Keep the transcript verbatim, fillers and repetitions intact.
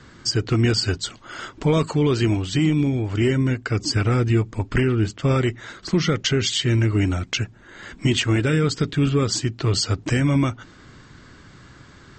desetom mjesecu. Polako ulazimo u zimu, u vrijeme kad se radio po prirodi stvari sluša češće nego inače. Mi ćemo i dalje ostati uz vas i to sa temama